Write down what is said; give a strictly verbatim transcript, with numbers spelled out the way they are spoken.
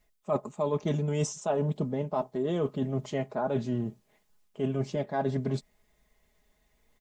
Fa- Falou que ele não ia se sair muito bem no papel, que ele não tinha cara de, que ele não tinha cara de Bruce.